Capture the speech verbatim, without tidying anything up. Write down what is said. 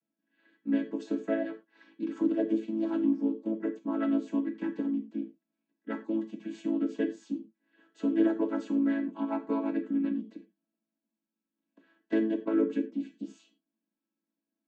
Mais pour ce faire, il faudrait définir à nouveau complètement la notion de quaternité, la constitution de celle-ci, son élaboration même en rapport avec l'humanité. Tel n'est pas l'objectif ici.